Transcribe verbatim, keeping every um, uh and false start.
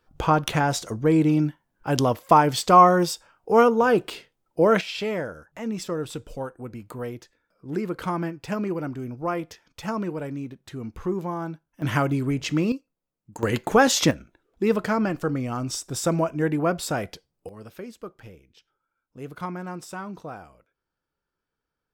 podcast a rating. I'd love five stars or a like or a share. Any sort of support would be great. Leave a comment. Tell me what I'm doing right. Tell me what I need to improve on. And how do you reach me? Great question. Leave a comment for me on the Somewhat Nerdy website or the Facebook page. Leave a comment on SoundCloud.